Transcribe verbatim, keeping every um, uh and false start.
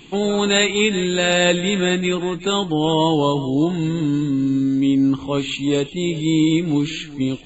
إلا لمن ارتضى وهم من خشيته مشفقون